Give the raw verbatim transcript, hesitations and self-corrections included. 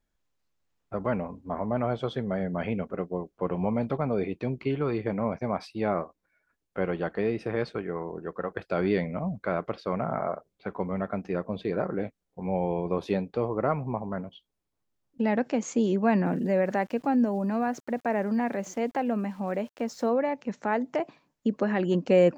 Ah, bueno, más o menos eso sí me imagino, pero por, por un momento cuando dijiste un kilo dije, no, es demasiado. Pero ya que dices eso, yo, yo creo que está bien, ¿no? Cada persona se come una cantidad considerable, como doscientos gramos más o menos. Claro que sí. Y bueno, de verdad que cuando uno va a preparar una receta, lo mejor es que sobre a que falte y pues alguien quede